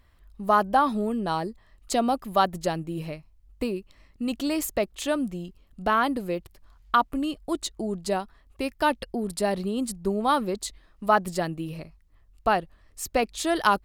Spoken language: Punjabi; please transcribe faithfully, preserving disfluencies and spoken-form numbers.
ਵਾਧਾ ਹੋਣ ਨਾਲ ਚਮਕ ਵਧ ਜਾਂਦੀ ਹੈ ਤੇ ਨਿਕਲੇ ਸਪੈਕਟ੍ਰਮ ਦੀ ਬੈਂਡਵਿਡਥ ਆਪਣੀ ਉੱਚ ਊਰਜਾ ਤੇ ਘੱਟ ਊਰਜਾ ਰੇਂਜ ਦੋਵਾਂ ਵਿੱਚ ਵਧ ਜਾਂਦੀ ਹੈ, ਪਰ ਸਪੈਕਟਰਲ